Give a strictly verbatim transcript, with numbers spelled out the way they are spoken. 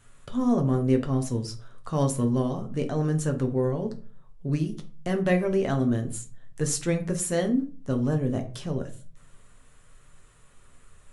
Paul, among the apostles, calls the law the elements of the world, weak and beggarly elements, the strength of sin, the letter that killeth.